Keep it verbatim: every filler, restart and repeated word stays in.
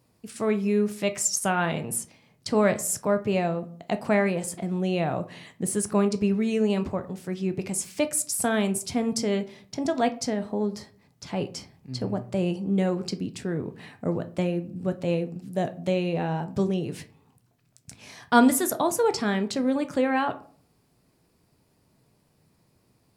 For you fixed signs, Taurus, Scorpio, Aquarius, and Leo. This is going to be really important for you because fixed signs tend to tend to like to hold tight mm-hmm. to what they know to be true or what they what they that they uh, believe. Um, this is also a time to really clear out